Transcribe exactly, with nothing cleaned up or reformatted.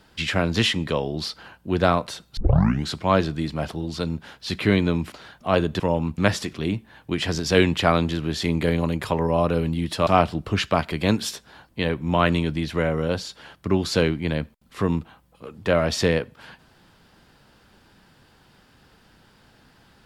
transition goals without supplies of these metals and securing them either from domestically, which has its own challenges we're seeing going on in Colorado and Utah, societal pushback against, you know, mining of these rare earths, but also, you know, from, dare I say it,